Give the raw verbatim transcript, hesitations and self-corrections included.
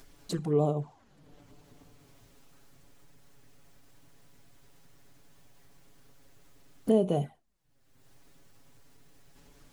잘 몰라요. 네네.